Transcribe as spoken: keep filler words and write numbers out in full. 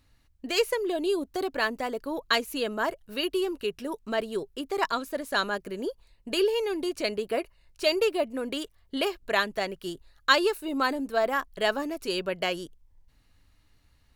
దేశంలోని ఉత్తర ప్రాంతాలకు ఐసీఎంఆర్, వీటీఎం కిట్లు మరియు ఇతర అవసర సామాగ్రిని ఢిల్లీ నుండి చండీగఢ్, చండీగఢ్ నుండి లెహ్ ప్రాంతానికి ఐఎఫ్ విమానం ద్వారా రవాణా చేయబడ్డాయి.